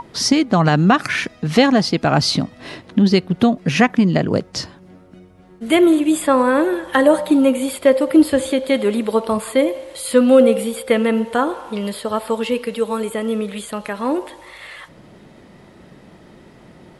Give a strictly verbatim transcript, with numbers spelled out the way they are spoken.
C'est dans la marche vers la séparation. Nous écoutons Jacqueline Lalouette. Dès mille huit cent un, alors qu'il n'existait aucune société de libre pensée, ce mot n'existait même pas, il ne sera forgé que durant les années mille huit cent quarante,